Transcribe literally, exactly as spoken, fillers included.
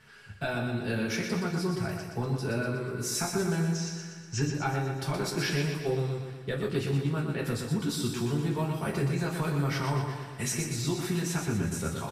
Ähm, äh, schenkt doch mal Gesundheit. Und ähm, Supplements sind ein tolles Geschenk, um ja wirklich, um jemandem etwas Gutes zu tun. Und wir wollen heute in dieser Folge mal schauen, es gibt so viele Supplements da draußen.